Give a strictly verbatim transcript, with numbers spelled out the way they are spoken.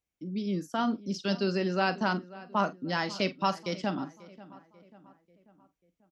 Bir insan İsmet Özel'i zaten pa yani şey pas geçemez.